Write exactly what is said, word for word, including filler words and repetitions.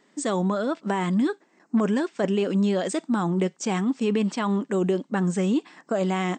dầu mỡ và nước. Một lớp vật liệu nhựa rất mỏng được tráng phía bên trong đổ đựng bằng giấy gọi là